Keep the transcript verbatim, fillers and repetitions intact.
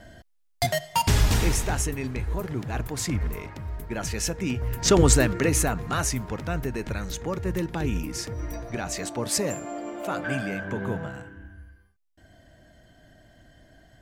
Estás en el mejor lugar posible. Gracias a ti, somos la empresa más importante de transporte del país. Gracias por ser Familia Impocoma.